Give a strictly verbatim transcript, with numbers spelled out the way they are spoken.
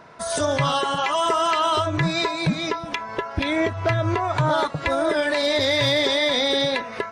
स्वामी प्रीतम अपने